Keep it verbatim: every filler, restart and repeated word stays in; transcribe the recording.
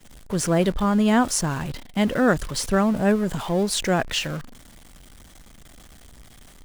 was laid upon the outside, and earth was thrown over the whole structure.